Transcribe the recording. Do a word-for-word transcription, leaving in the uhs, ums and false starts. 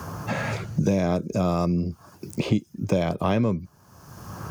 that um, he that I'm a